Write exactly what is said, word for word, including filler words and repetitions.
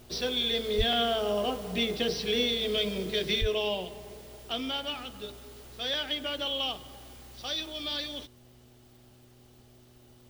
سلم يا رب تسليما كثيرا. أما بعد، فيا عباد الله، خير ما يوصى